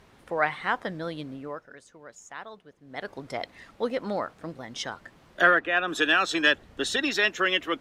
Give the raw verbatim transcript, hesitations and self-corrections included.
For a half a million New Yorkers who are saddled with medical debt. We'll get more from Glenn Schuck. Eric Adams announcing that the city's entering into a